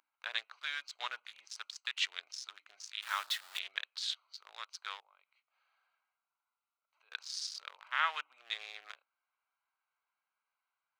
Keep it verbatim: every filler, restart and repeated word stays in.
that includes one of these substituents, so we can see how to name it. So let's go like this. So how would we name